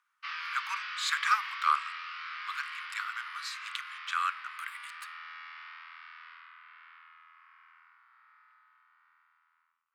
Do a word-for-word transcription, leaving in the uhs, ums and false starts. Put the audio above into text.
مےٚ کوٚر سٮ۪ٹھاہ مُطالعہٕ مگر امتحانن منٛز ہیٚکِم نہٕ جان نمبر أنِتھ